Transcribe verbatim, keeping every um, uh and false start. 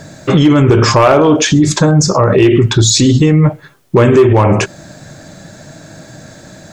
Even the tribal chieftains are able to see him when they want to.